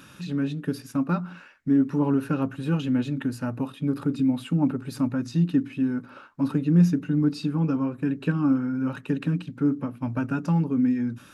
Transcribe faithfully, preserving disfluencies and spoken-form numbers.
J'imagine que c'est sympa, mais pouvoir le faire à plusieurs, j'imagine que ça apporte une autre dimension un peu plus sympathique. Et puis, euh, entre guillemets, c'est plus motivant d'avoir quelqu'un euh, d'avoir quelqu'un qui peut, pas, enfin, pas t'attendre, mais